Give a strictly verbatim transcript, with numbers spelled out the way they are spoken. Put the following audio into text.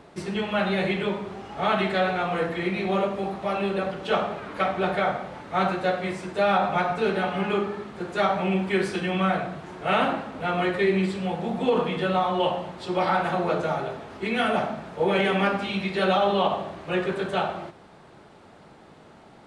Senyuman yang hidup ha, di kalangan mereka ini, walaupun kepala dah pecah kat belakang, ha, tetapi setiap mata dan mulut tetap mengukir senyuman. Ha? Dan mereka ini semua gugur di jalan Allah Subhanahu wa ta'ala. Ingatlah, orang yang mati di jalan Allah, mereka tetap